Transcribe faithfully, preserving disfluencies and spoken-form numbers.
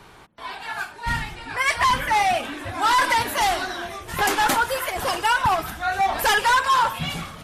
¡Métanse! ¡Guárdense! ¡Salgamos, dice! ¡Salgamos! ¡Salgamos!